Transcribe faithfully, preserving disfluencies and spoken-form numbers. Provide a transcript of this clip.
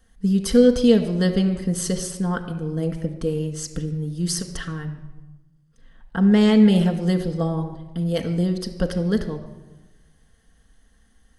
The utility of living consists not in the length of days, but in the use of time. A man may have lived long, and yet lived but a little.